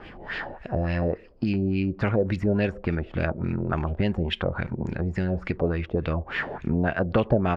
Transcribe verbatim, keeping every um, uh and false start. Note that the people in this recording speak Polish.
I trochę wizjonerskie, myślę, a może więcej niż trochę, wizjonerskie podejście do, do tematu.